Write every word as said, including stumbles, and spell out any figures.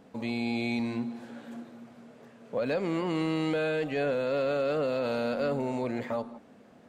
ولما جاءهم الحق